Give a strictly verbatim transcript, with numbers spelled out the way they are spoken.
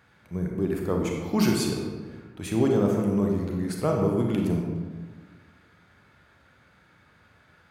мы были в кавычках хуже всех, то сегодня на фоне многих других стран мы выглядим